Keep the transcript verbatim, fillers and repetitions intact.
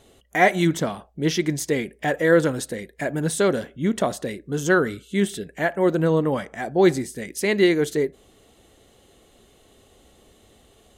At Utah, Michigan State, at Arizona State, at Minnesota, Utah State, Missouri, Houston, at Northern Illinois, at Boise State, San Diego State,